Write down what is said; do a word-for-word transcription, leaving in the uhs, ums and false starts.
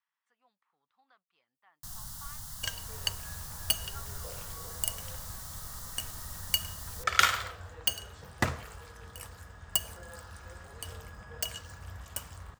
用普通的扁担挑